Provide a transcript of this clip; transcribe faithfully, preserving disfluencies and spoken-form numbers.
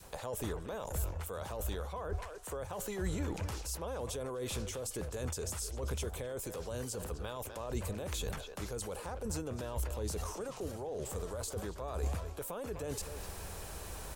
A healthier mouth for a healthier heart for a healthier you. Smile Generation trusted dentists look at your care through the lens of the mouth-body connection, because what happens in the mouth plays a critical role for the rest of your body. To find a dentist